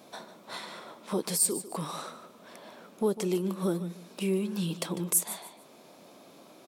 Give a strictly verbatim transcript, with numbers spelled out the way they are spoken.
我的祖国，我的灵魂与你同在。